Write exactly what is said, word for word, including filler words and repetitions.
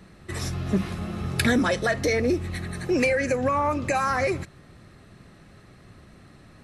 I might let Danny marry the wrong guy.